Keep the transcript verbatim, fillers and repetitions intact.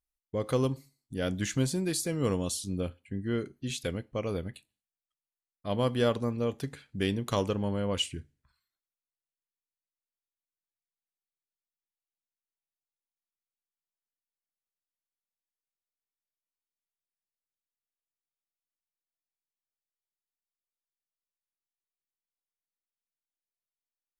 Bakalım. Yani düşmesini de istemiyorum aslında. Çünkü iş demek para demek. Ama bir yerden de artık beynim kaldırmamaya başlıyor.